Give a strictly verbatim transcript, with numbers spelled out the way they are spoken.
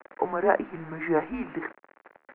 أمرائه المجاهيل